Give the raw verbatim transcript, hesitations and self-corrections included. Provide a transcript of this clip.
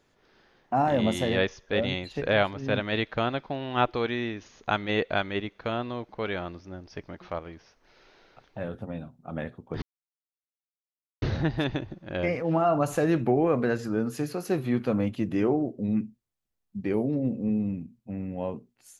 Ah, é uma série E a americana experiência. cheia É uma série de. americana com atores ame- americano-coreanos, né? Não sei como é que fala isso. É, eu também não. América Coreia. É. Tem uma, uma série boa brasileira, não sei se você viu também, que deu um. Deu um, um, um,